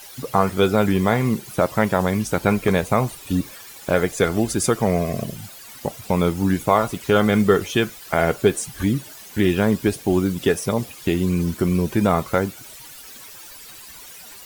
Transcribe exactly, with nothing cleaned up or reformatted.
en le faisant lui-même, ça prend quand même une certaine connaissance. Puis avec Cerveau, c'est ça qu'on bon, qu'on a voulu faire, c'est créer un membership à petit prix, puis les gens ils puissent poser des questions, puis qu'il y ait une communauté d'entraide.